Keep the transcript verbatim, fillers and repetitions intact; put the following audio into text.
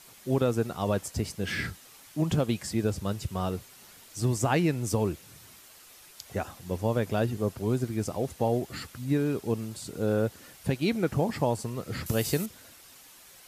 oder sind arbeitstechnisch unterwegs, wie das manchmal so sein soll. Ja, und bevor wir gleich über bröseliges Aufbauspiel und äh, vergebene Torchancen sprechen,